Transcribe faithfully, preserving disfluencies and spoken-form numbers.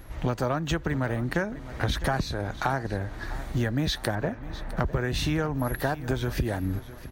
La taronja primerenca, escassa, agra i a més cara, apareixia al mercat desafiant.